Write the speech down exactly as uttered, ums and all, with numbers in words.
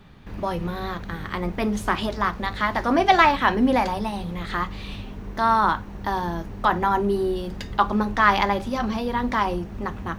บ่อยมากอ่าอันนั้นเป็นสาเหตุหลักนะคะแต่ก็ไม่เป็นไรค่ะไม่มีอะไรร้ายแรงนะคะก็ก่อนนอนมีออกกำลังกายอะไรที่ทำให้ร่างกายหนัก